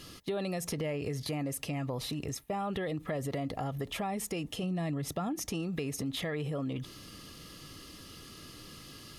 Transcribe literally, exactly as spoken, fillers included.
Joining us today is Janice Campbell. She is founder and president of the Tri-State Canine Response Team based in Cherry Hill, New Jersey.